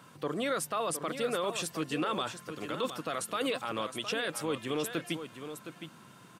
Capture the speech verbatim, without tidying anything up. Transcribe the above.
турнира стало спортивное общество «Динамо». В этом году в Татарстане оно отмечает свой девяносто пятый